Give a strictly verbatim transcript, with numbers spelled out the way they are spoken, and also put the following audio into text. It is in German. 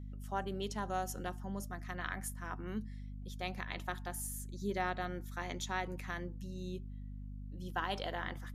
vor dem Metaverse und davor muss man keine Angst haben. Ich denke einfach, dass jeder dann frei entscheiden kann, wie, wie weit er da einfach